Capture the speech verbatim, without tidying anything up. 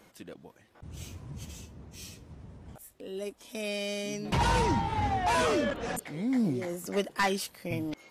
to that boy. Licking. Mm. Yes, with ice cream.